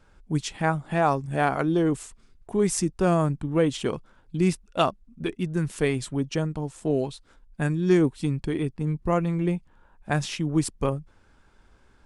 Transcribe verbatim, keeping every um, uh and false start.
which had held her aloof, quickly turned to Rachel, lifted up the hidden face with gentle force, and looked into it imploringly as she whispered,